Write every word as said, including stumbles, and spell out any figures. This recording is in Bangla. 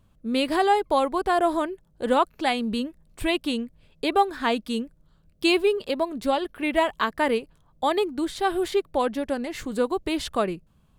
মেঘালয় পর্বতারোহণ, রক ক্লাইম্বিং, ট্রেকিং এবং হাইকিং, কেভিং এবং জলক্রীড়ার আকারে অনেক দুঃসাহসিক পর্যটনের সুযোগও পেশ করে।